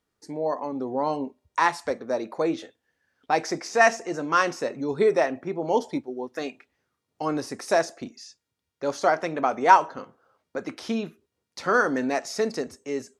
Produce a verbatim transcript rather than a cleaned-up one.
It's more on the wrong aspect of that equation. Like success is a mindset. You'll hear that, and people, most people will think on the success piece. They'll start thinking about the outcome. But the key term in that sentence is